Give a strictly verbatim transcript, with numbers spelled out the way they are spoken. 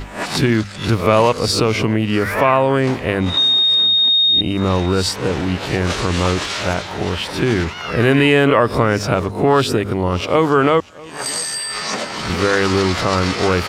to develop a social media following and email list that we can promote that course to. And in the end, our clients have a course they can launch over and over. Very little time away.